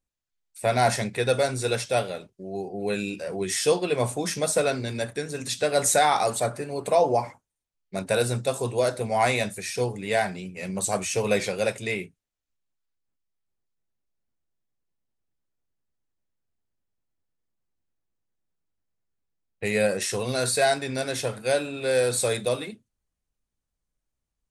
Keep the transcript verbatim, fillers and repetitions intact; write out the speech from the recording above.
فانا عشان كده بنزل اشتغل و- وال- والشغل ما فيهوش مثلا انك تنزل تشتغل ساعة او ساعتين وتروح. ما انت لازم تاخد وقت معين في الشغل، يعني يا اما صاحب الشغل هيشغلك ليه؟ هي الشغلانة الأساسية عندي ان انا شغال آه، صيدلي.